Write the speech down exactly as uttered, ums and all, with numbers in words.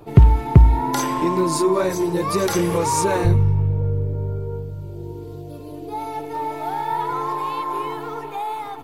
и называй меня дедом Базаем.